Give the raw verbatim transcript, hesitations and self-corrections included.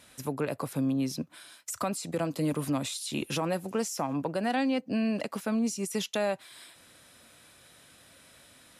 w ogóle ekofeminizm? Skąd się biorą te nierówności? Że one w ogóle są? Bo generalnie ekofeminizm jest jeszcze